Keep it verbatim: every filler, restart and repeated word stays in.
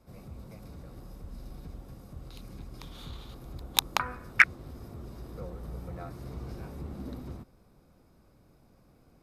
Dominasi.